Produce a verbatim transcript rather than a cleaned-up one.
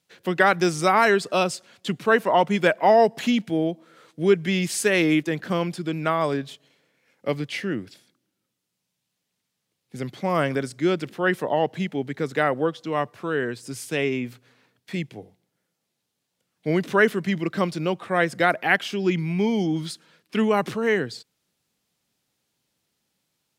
For God desires us to pray for all people, that all people would be saved and come to the knowledge of the truth. He's implying that it's good to pray for all people because God works through our prayers to save people. When we pray for people to come to know Christ, God actually moves through our prayers.